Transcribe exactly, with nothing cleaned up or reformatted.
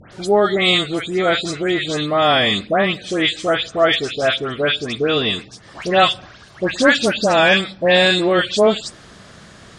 War games with the U S invasion in mind. Banks face fresh crisis after investing billions. You know, it's Christmas time, and we're supposed